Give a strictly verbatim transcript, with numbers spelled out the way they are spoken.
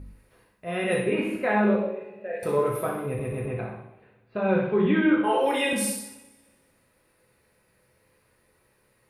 And this scale takes a lot of funding, et cetera. So for you, our audience,